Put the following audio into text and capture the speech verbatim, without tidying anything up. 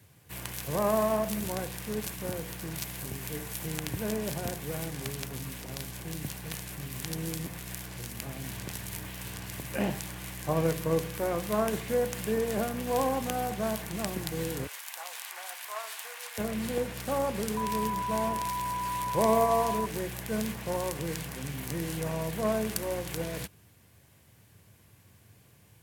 Robin watched with fashion, they had rambled and found all the folks of our ship being warmer that number. And the color was black, for the victim forward, and he always was there.